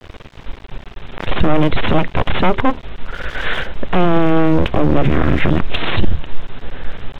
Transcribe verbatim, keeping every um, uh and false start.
So I need to select that circle and I'll love your overlaps.